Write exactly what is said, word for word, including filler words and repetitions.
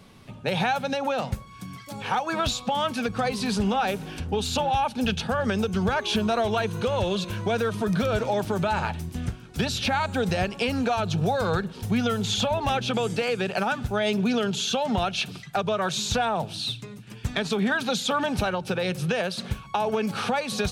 They have and they will. How we respond to the crises in life will so often determine the direction that our life goes, whether for good or for bad. This chapter then, in God's Word, we learn so much about David, and I'm praying we learn so much about ourselves. And so here's the sermon title today. It's this, uh, When Crisis